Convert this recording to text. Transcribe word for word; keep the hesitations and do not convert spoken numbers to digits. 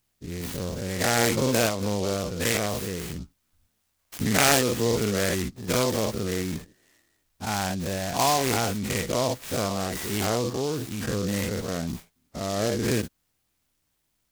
You know, and I go down nowhere without a United voted ready, don't off the lead. And uh, all we had to take off down like the outboard, he couldn't make a friend. Alright,